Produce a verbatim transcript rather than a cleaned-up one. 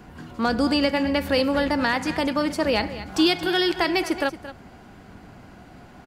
മധു നീലകണ്ഠന്റെ ഫ്രെയിമുകളുടെ magic അനുഭവിച്ചറിയാൻ തിയേറ്ററുകളിൽ തന്നെ ചിത്രം